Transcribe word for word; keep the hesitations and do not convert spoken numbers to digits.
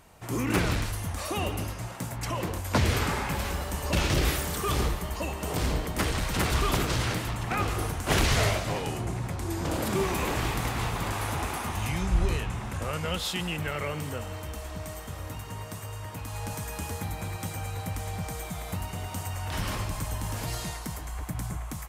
話にならんだ。